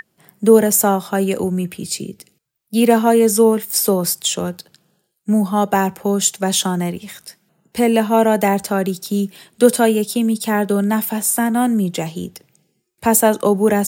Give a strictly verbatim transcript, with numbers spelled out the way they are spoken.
دور ساقهای او می پیچید. گیره های زلف سست شد. موها بر پشت و شانه ریخت. پله ها را در تاریکی دوتا یکی می کرد و نفس زنان می جهید. پس از عبور از